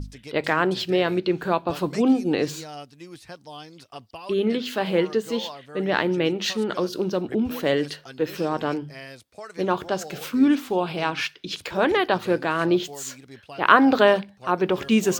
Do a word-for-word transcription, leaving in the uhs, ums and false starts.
der gar nicht mehr mit dem Körper verbunden ist. Ähnlich verhält es sich, wenn wir einen Menschen aus unserem Umfeld befördern. Wenn auch das Gefühl vorherrscht, ich könne dafür gar nichts, der andere habe doch dieses